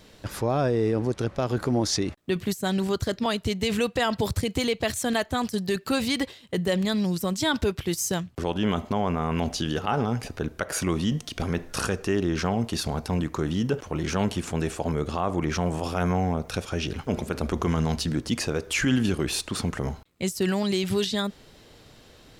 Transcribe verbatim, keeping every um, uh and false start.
fois et on ne voudrait pas recommencer. De plus, un nouveau traitement a été développé pour traiter les personnes atteintes de Covid. Damien nous en dit un peu plus. Aujourd'hui, maintenant, on a un antiviral hein, qui s'appelle Paxlovid qui permet de traiter les gens qui sont atteints du Covid pour les gens qui font des formes graves ou les gens vraiment très fragiles. Donc en fait, un peu comme un antibiotique, ça va tuer le virus, tout simplement. Et selon les Vosgiens,